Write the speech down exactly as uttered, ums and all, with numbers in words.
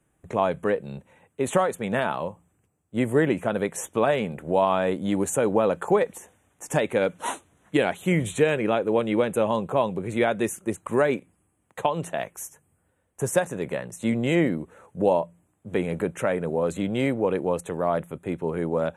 Clive Britton. It strikes me now, you've really kind of explained why you were so well equipped to take a, you know, a huge journey like the one you went to Hong Kong, because you had this, this great context to set it against. You knew what being a good trainer was. You knew what it was to ride for people who were